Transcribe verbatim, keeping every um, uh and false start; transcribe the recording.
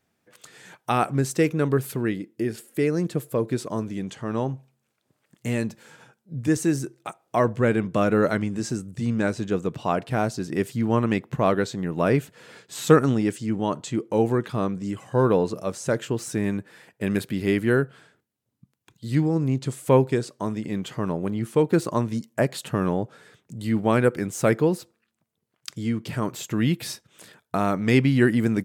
Uh, mistake number three is failing to focus on the internal. And this is our bread and butter. I mean, this is the message of the podcast, is if you want to make progress in your life, certainly if you want to overcome the hurdles of sexual sin and misbehavior, you will need to focus on the internal. When you focus on the external, you wind up in cycles, you count streaks, uh, maybe you're even the